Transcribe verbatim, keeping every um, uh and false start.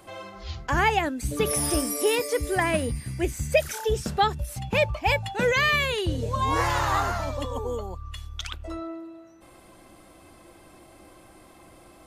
I am sixty, here to play, with sixty spots. Hip, hip, hooray! Wow!